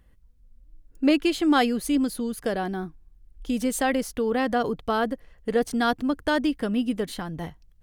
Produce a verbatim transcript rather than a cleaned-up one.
में किश मायूसी मसूस करा ना आं की जे साढ़े स्टोरै दा उत्पाद रचनात्मकता दी कमी गी दर्शांदा ऐ।